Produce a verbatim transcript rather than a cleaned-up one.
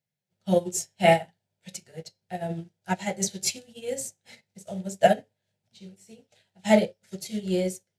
combed hair pretty good. Um, I've had this for two years. It's almost done, as you can see. I've had it for two years.